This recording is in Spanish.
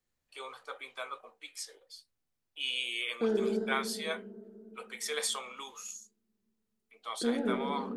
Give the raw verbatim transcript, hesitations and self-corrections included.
que uno está pintando con píxeles. Y en última instancia, los píxeles son luz. Entonces estamos